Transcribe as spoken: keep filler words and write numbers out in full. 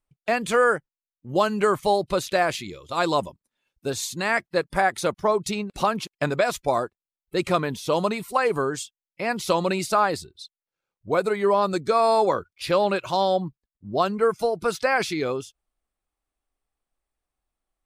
Enter Wonderful Pistachios. I love them. The snack that packs a protein punch, and the best part, they come in so many flavors and so many sizes. Whether you're on the go or chilling at home, Wonderful Pistachios